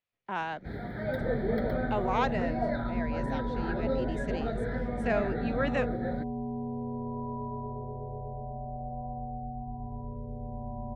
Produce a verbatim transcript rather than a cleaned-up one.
Um, a lot of areas actually, you had eighty cities. So you were the